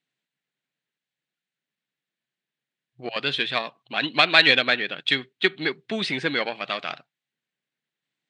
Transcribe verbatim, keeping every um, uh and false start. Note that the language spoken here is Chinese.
我的学校蛮蛮蛮远的，蛮远的，就就没有步行是没有办法到达的。